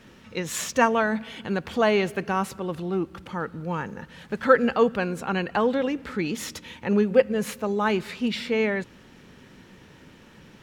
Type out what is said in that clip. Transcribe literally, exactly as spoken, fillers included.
is stellar, and the play is the Gospel of Luke, part one. The curtain opens on an elderly priest, and we witness the life he shares.